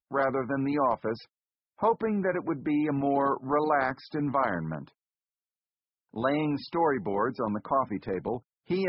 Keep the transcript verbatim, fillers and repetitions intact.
rather than the office, hoping that it would be a more relaxed environment. Laying storyboards on the coffee table, he